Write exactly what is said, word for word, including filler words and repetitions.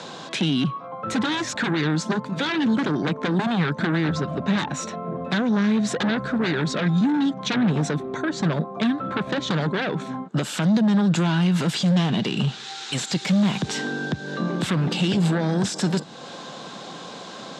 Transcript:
T. Today's careers look very little like the linear careers of the past. Our lives and our careers are unique journeys of personal and professional growth. The fundamental drive of humanity is to connect. From cave walls to the